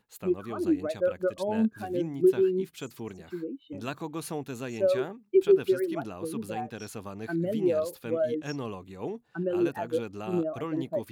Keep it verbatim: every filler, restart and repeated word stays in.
Stanowią zajęcia praktyczne w winnicach i w przetwórniach. Dla kogo są te zajęcia? Przede wszystkim dla osób zainteresowanych winiarstwem i enologią, ale także dla rolników